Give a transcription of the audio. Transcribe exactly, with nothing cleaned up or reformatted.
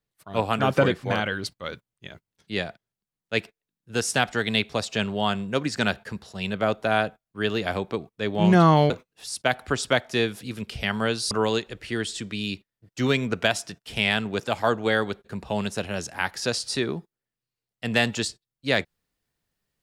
From, oh, not that it matters, but yeah. Yeah. Like the Snapdragon eight Plus Gen one, nobody's going to complain about that, really. I hope it, they won't. No. But spec perspective, even cameras, Motorola appears to be doing the best it can with the hardware, with the components that it has access to. And then just, yeah,